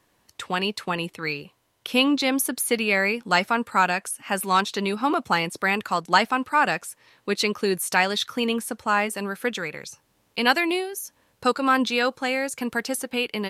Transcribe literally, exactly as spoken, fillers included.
twenty twenty-three. King Jim subsidiary Life on Products has launched a new home appliance brand called Life on Products, which includes stylish cleaning supplies and refrigerators. In other news, Pokemon Go players can participate in a